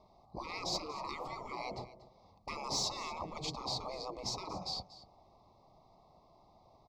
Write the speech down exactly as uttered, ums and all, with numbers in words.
lasting at every rate, and the sin which does so easily beset us.